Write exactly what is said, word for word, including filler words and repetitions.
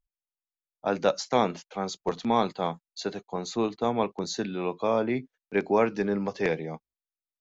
Għaldaqstant Transport Malta se tikkonsulta mal-kunsilli lokali rigward din il-materja.